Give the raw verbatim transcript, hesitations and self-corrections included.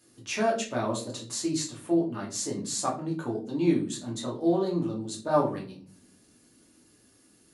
The church bells that had ceased a fortnight since suddenly caught the news, until all England was bell-ringing.